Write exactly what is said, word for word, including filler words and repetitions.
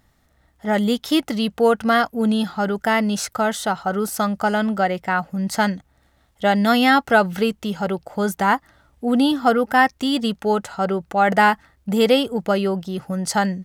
र लिखित रिपोर्टमा उनीहरूका निष्कर्षहरू सङ्कलन गरेका हुन्छन् र नयाँ प्रवृत्तिहरू खोज्दा उनीहरूका ती रिपोर्टहरू पढ्दा धेरै उपयोगी हुन्छन्।